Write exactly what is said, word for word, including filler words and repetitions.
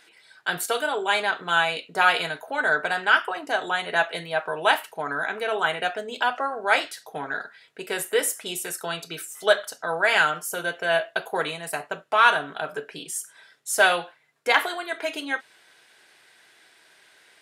I'm still going to line up my die in a corner, but I'm not going to line it up in the upper left corner. I'm going to line it up in the upper right corner because this piece is going to be flipped around so that the accordion is at the bottom of the piece. So definitely when you're picking your